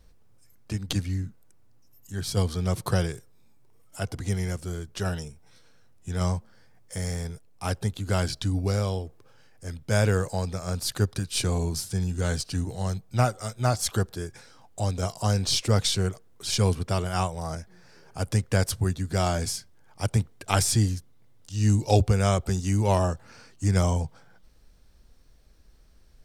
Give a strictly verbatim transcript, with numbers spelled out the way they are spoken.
didn't give you yourselves enough credit at the beginning of the journey, you know? And I think you guys do well and better on the unscripted shows than you guys do on, not uh, not scripted, on the unstructured shows without an outline. I think that's where you guys, I think I see you open up and you are, you know,